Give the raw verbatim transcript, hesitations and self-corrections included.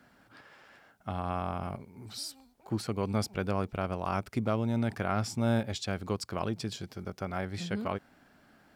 A kúsok od nás predávali práve látky bavlnené, krásne, ešte aj v gé ó cé kvalite, čiže teda tá najvyššia mm-hmm. kvalita.